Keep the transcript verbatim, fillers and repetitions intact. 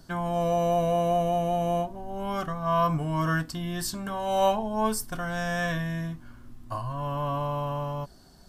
Ora mortis nostrae. Amen.